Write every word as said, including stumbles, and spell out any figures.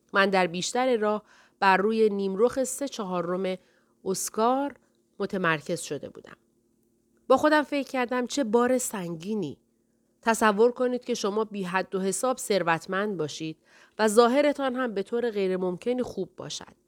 من در بیشتر راه بر روی نیمرخ سه چهارم اسکار متمرکز شده بودم. با خودم فکر کردم چه بار سنگینی. تصور کنید که شما بی حد و حساب ثروتمند باشید و ظاهرتان هم به طور غیر ممکنی خوب باشد.